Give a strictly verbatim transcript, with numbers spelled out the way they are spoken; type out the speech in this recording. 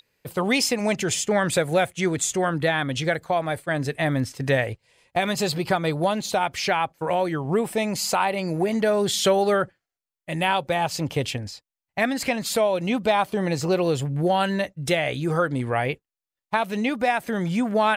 If the recent winter storms have left you with storm damage, you got to call my friends at Emmons today. Emmons has become a one-stop shop for all your roofing, siding, windows, solar, and now baths and kitchens. Emmons can install a new bathroom in as little as one day. You heard me right. Have the new bathroom you want